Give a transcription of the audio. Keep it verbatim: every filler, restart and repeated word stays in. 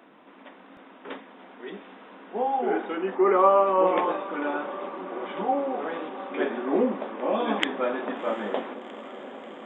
Oui. Oh, c'est Nicolas. Bonjour Nicolas. Bonjour. Oui. Quel nom. Ah. Ne n'était pas, n'était pas, mais...